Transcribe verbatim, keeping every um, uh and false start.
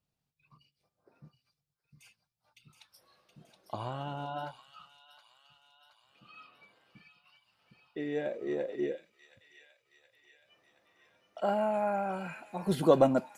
Ah. Iya iya iya. Ah, aku suka banget.